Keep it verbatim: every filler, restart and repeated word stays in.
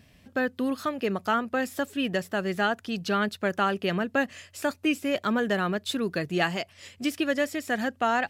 पर तूरखम के मकाम पर सफरी दस्तावेजात की जांच पड़ताल के अमल पर सख्ती से अमल दरामद शुरू कर दिया है, जिसकी वजह से सरहद पार